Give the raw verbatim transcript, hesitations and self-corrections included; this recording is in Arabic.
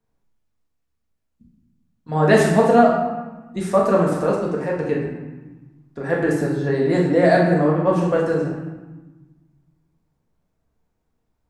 ما هو ده في فتره، دي في فتره من الفترات كنت بحب كده، كنت بحب الاستراتيجيه دي اللي هي قبل ما بابجي موبايل تنزل.